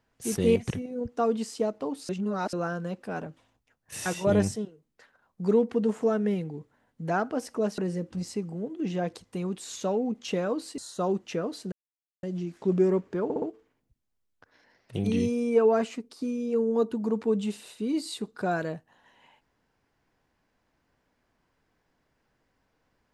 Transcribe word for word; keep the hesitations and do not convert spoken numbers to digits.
E tem Sempre. esse um tal de Seattle Sounders lá, né, cara? Agora Sim. sim, grupo do Flamengo. Dá pra se classificar, por exemplo, em segundo, já que tem o, só o Chelsea, só o Chelsea, né, de clube europeu. Entendi. E eu acho que um outro grupo difícil, cara.